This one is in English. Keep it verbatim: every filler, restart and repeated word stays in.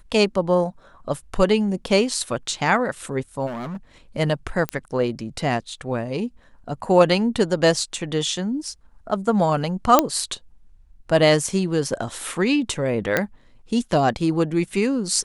capable of putting the case for tariff reform in a perfectly detached way, according to the best traditions of the Morning Post. But as he was a free trader, he thought he would refuse